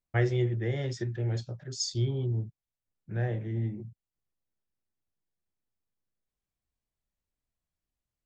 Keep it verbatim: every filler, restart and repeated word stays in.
mais em evidência, ele tem mais patrocínio, né? Ele,